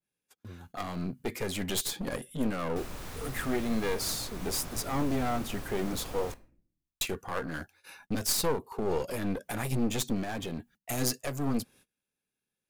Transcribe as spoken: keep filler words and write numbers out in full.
Um, because you're just, you know, creating this, this, this ambiance, you're creating this whole to your partner. And that's so cool. And, and I can just imagine as everyone's